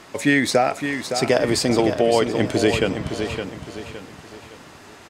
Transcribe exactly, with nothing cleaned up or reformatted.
Fuse that, fuse that to get every single board in position. In position. In position.